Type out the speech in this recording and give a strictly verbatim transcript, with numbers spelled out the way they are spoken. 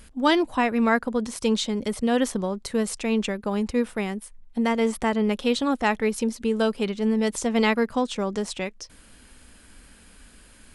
One quite remarkable distinction is noticeable to a stranger going through France, and that is that an occasional factory seems to be located in the midst of an agricultural district.